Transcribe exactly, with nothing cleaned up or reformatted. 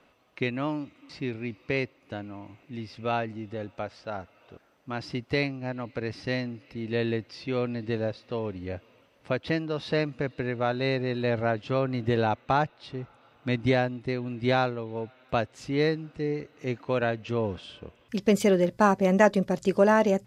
che non si ripetano gli sbagli del passato, ma si tengano presenti le lezioni della storia, facendo sempre prevalere le ragioni della pace mediante un dialogo paziente e coraggioso. Il pensiero del Papa è andato in particolare a